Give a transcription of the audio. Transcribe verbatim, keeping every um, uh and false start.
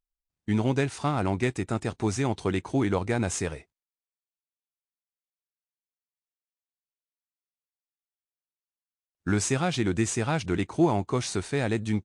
Une rondelle frein à languette est interposée entre l'écrou et l'organe à serrer. Le serrage et le desserrage de l'écrou à encoche se fait à l'aide d'une